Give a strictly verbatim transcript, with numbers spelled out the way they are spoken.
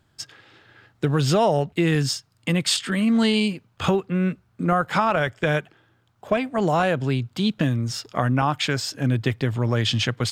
The result is an extremely potent narcotic that quite reliably deepens our noxious and addictive relationship with